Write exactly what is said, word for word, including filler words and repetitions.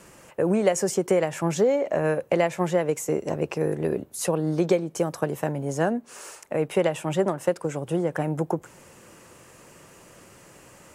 Oui, la société, elle a changé. Euh, elle a changé avec, ses, avec, euh, le, sur l'égalité entre les femmes et les hommes. Et puis, elle a changé dans le fait qu'aujourd'hui, il y a quand même beaucoup plus...